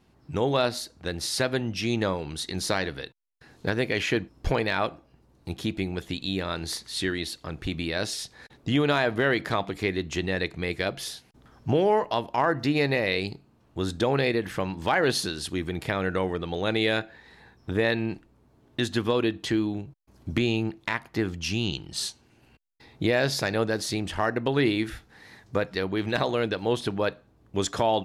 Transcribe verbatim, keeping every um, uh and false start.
no less than seven genomes inside of it. Now, I think I should point out, in keeping with the Eons series on P B S, that you and I have very complicated genetic makeups. More of our D N A was donated from viruses we've encountered over the millennia than is devoted to being active genes. Yes, I know that seems hard to believe, but uh, we've now learned that most of what was called